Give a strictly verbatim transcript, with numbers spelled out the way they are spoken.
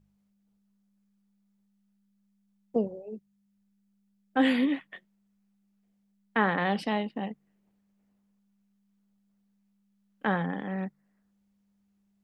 โอ้ยอ่าใช่ใช่อ่า